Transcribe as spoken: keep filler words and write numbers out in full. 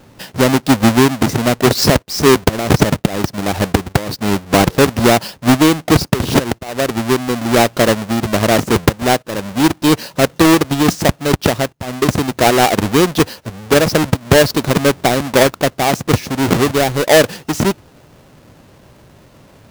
यानी कि विवेन बिसेना को सबसे बड़ा सरप्राइज मिला है। बिग बॉस ने एक बार फिर दिया विवेन को स्पेशल पावर। विवेन ने लिया करणवीर मेहरा से बदला, करणवीर के तोड़ दिए सपने, चाहत पांडे से निकाला रिवेंज। दरअसल बिग बॉस के घर में टाइम गॉड का टास्क शुरू हो गया है और इसी